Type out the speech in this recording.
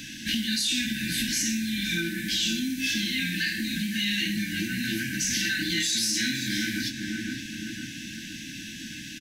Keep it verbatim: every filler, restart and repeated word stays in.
Puis bien sûr, forcément, le pigeon qui est la commanditaire et parce qu'il y a social.